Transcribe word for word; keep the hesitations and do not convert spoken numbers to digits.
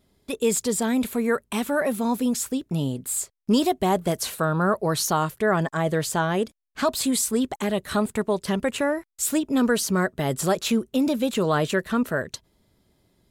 is designed for your ever-evolving sleep needs. Need a bed that's firmer or softer on either side? Helps you sleep at a comfortable temperature? Sleep Number smart beds let you individualize your comfort.